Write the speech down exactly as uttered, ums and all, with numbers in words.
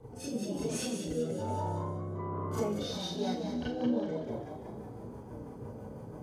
静静的细节，在体验多么的